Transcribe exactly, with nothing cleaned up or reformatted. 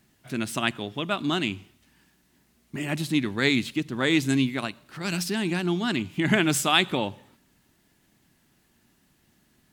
in a cycle. What about money? Man, I just need a raise. You get the raise, and then you're like, crud, I still ain't got no money. You're in a cycle.